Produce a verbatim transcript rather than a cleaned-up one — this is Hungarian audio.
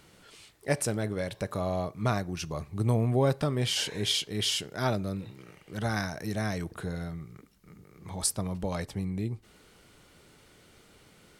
egyszer megvertek a mágusba. Gnóm voltam, és, és, és állandóan rá, rájuk uh, hoztam a bajt mindig.